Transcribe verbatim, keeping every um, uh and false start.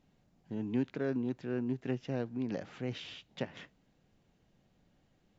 neutral neutral neutral child mean like fresh child